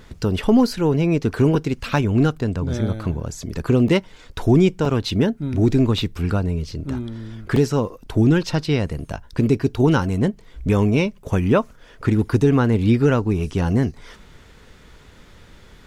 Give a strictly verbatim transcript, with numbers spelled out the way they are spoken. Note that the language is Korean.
어떤 혐오스러운 행위들 그런 것들이 다 용납된다고 네. 생각한 것 같습니다. 그런데 돈이 떨어지면 음. 모든 것이 불가능해진다. 음. 그래서 돈을 차지해야 된다. 근데 그 돈 안에는 명예, 권력 그리고 그들만의 리그라고 얘기하는